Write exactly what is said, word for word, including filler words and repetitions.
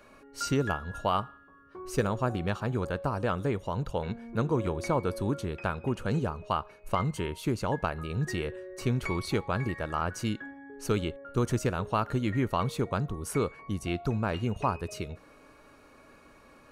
西兰花，西兰花里面含有的大量类黄酮能够有效地阻止胆固醇氧化，防止血小板凝结，清除血管里的垃圾。所以多吃西兰花可以预防血管堵塞以及动脉硬化的情况。